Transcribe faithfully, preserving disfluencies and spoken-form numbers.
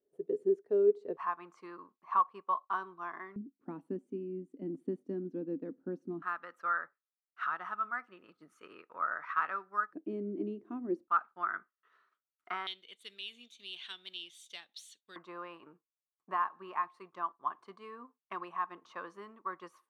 a business coach of having to help people unlearn processes and systems, whether they're personal habits or how to have a marketing agency or how to work in an e-commerce platform. And it's amazing to me how many steps we're doing that we actually don't want to do and we haven't chosen. We're just